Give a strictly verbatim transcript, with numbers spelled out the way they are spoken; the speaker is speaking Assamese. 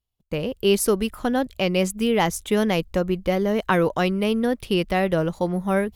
এই ছবিখনত এন এছ ডি ৰাষ্ট্ৰীয় নাট্য বিদ্যালয় আৰু অন্যান্য থিয়েটাৰ দলসমূহৰ